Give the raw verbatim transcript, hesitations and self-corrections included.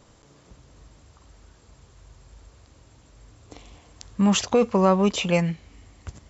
мужской половой член